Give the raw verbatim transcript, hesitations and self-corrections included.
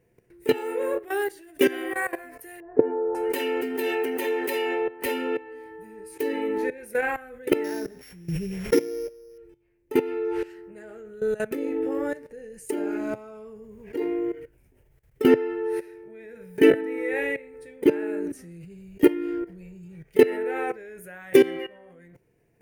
Let me point this out with varying duality. We get out as I am.